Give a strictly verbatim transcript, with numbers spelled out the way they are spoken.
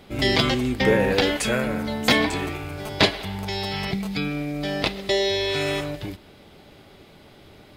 Bad times indeed.